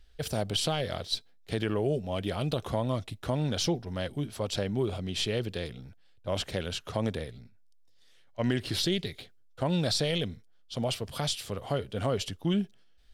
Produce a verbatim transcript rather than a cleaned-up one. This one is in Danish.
Efter at have besejret Kedorlaomer og de andre konger, gik kongen af Sodoma ud for at tage imod ham i Shavedalen, der også kaldes Kongedalen. Og Melkisedek, kongen af Salem, som også var præst for den højeste Gud,